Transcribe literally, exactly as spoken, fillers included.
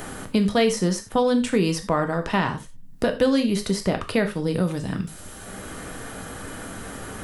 In places, fallen trees barred our path, but Billy used to step carefully over them.